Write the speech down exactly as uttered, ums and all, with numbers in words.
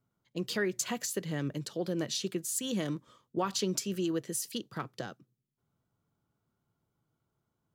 and Carrie texted him and told him that she could see him watching T V with his feet propped up.